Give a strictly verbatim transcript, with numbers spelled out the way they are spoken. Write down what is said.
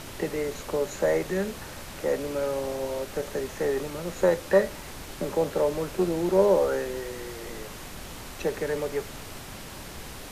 tedesco Seidel, che è il numero, testa di serie numero sette, incontro molto duro e cercheremo di